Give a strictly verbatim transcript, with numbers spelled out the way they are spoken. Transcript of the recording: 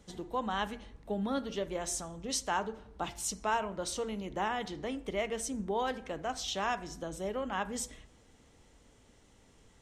do Comave, Comando de Aviação do Estado, participaram da solenidade da entrega simbólica das chaves das aeronaves